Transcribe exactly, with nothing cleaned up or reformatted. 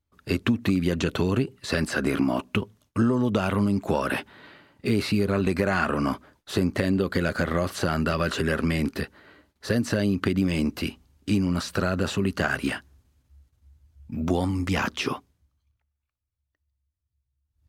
e tutti i viaggiatori, senza dir motto, lo lodarono in cuore e si rallegrarono sentendo che la carrozza andava celermente, senza impedimenti, in una strada solitaria. Buon viaggio.